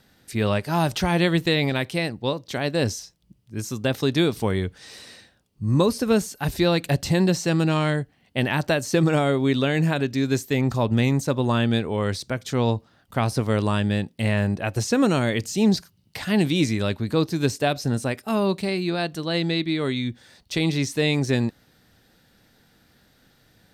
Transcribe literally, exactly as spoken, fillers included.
feel like, oh, I've tried everything and I can't, well, try this. This will definitely do it for you. Most of us, I feel like, attend a seminar, and at that seminar, we learn how to do this thing called main subalignment or spectral crossover alignment. And at the seminar, it seems kind of easy. Like we go through the steps and it's like, oh, okay, you add delay maybe, or you change these things. And